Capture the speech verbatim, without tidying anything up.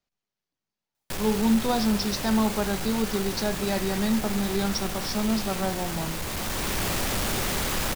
L'Ubuntu és un sistema operatiu utilitzat diàriament per milions de persones d'arreu del món.